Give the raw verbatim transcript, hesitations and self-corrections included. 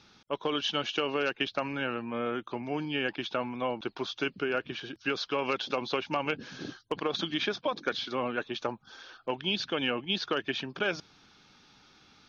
okolicznościowe, jakieś tam, nie wiem, komunie, jakieś tam, no, typu stypy, jakieś wioskowe, czy tam coś mamy, po prostu gdzieś się spotkać, no, jakieś tam ognisko, nie ognisko, jakieś imprezy.